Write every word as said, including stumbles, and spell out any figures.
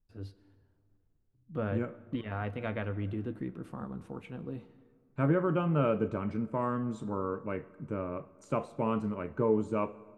But yeah, yeah I think I got to redo the creeper farm, unfortunately. Have you ever done the the dungeon farms where like the stuff spawns and it like goes up